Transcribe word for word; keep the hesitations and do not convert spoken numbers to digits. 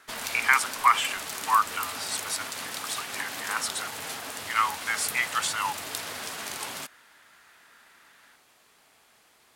he has a question, Mark does, specifically for Site ten. He asks him, you know, this Yggdrasil